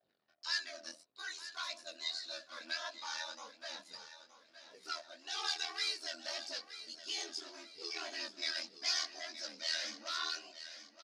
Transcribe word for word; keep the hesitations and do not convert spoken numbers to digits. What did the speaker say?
under the three strikes initiative for nonviolent offenses. So for no other reason than to begin to repeal these very backwards and very wrong